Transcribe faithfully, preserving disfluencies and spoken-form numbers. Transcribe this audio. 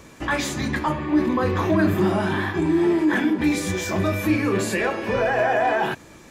I speak up with my quiver, and beasts of the field say a prayer.